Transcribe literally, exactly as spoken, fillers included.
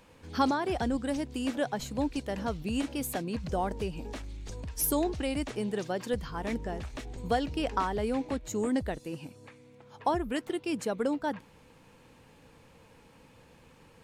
हमारे अनुग्रह तीव्र अश्वों की तरह वीर के समीप दौड़ते हैं। सोम प्रेरित इंद्र वज्र धारण कर बल के आलयों को चूर्ण करते हैं और वृत्र के जबड़ों का